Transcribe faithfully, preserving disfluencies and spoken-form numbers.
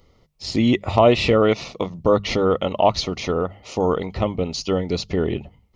See High Sheriff of Berkshire and Oxfordshire for incumbents during this period.